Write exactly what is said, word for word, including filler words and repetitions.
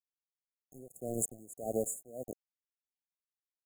and your throne is to be established forever.